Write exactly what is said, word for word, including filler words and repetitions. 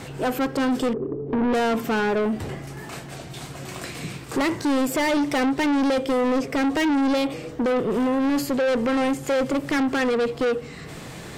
e ha fatto anche il faro. La chiesa, il campanile, che nel campanile non dovrebbero essere tre campane perché